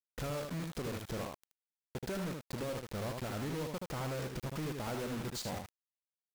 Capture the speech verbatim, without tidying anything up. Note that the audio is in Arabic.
فنكتب الافتراق. وتم اختبار افتراق العميل ووافقت على اتفاقية عدم الاتصال.